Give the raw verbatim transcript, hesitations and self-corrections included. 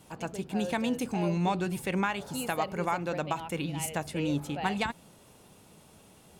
tecnicamente come un modo di fermare chi stava provando ad abbattere gli Stati Uniti, ma gli